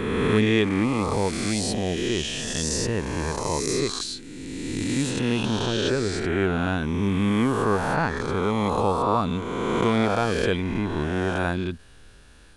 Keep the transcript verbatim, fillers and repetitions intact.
in on three small fish and on six. He's making quite jealous and hack of one going about telling people that